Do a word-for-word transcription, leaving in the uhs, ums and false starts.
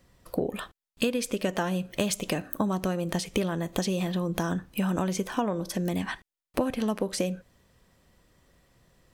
kuulla. Edistikö tai estikö oma toimintasi tilannetta siihen suuntaan, johon olisit halunnut sen menevän? Pohdi lopuksi,